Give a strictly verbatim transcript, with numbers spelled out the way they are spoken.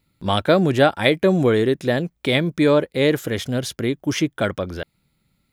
म्हाका म्हज्या आयटम वळेरेंतल्यान कैम्प्योर एयर फ्रेशनर स्प्रे कुशीक काडपाक जाय.